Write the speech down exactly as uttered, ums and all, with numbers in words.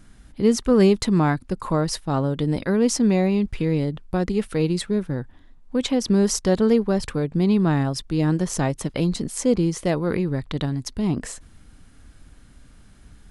It is believed to mark the course followed in the early Sumerian period by the Euphrates River, which has moved steadily westward many miles beyond the sites of ancient cities that were erected on its banks.